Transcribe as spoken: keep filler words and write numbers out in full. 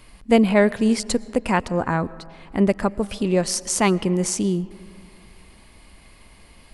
Then Heracles took the cattle out, and the cup of Helios sank in the sea.